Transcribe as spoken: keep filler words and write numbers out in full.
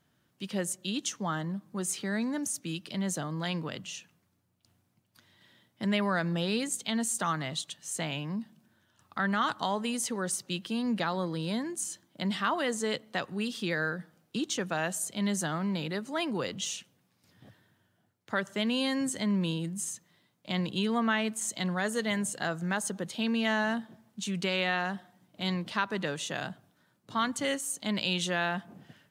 because each one was hearing them speak in his own language. And they were amazed and astonished, saying, "Are not all these who are speaking Galileans? And how is it that we hear, each of us in his own native language?" Parthians and Medes, and Elamites, and residents of Mesopotamia, Judea, and Cappadocia, Pontus and Asia,